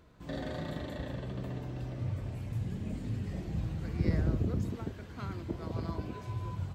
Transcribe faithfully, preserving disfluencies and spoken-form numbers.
But yeah, looks like a carnival going on.